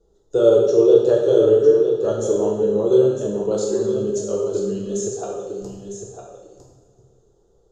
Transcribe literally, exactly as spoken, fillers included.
The Choluteca River runs along the northern and western limits of the municipality.